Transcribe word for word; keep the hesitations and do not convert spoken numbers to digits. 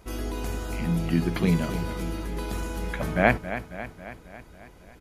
and do the cleanup. Come back, back, back, back, back, back, back.